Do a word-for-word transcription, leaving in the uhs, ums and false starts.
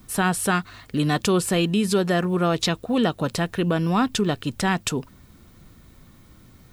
Sasa linatoa usaidizi wa dharura wa chakula kwa takriban watu laki tatu.